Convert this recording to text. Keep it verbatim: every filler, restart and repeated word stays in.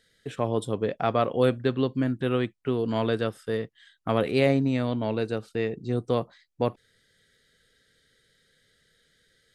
সহজ হবে। আবার ওয়েব ডেভেলপমেন্টেরও একটু নলেজ আছে, আবার এআই নিয়েও নলেজ আছে, যেহেতু